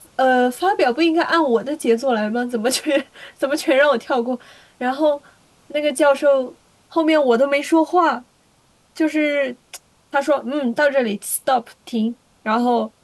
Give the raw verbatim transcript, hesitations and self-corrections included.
呃，发表不应该按我的节奏来吗？怎么全怎么全让我跳过？然后那个教授后面我都没说话，就是他说嗯到这里 stop 停，然后